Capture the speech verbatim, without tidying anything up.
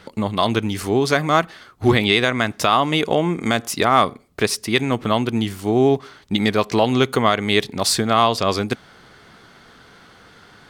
nog een ander niveau, zeg maar. Hoe ging jij daar mentaal mee om? Met ja, presteren op een ander niveau, niet meer dat landelijke, maar meer nationaal, zelfs in de...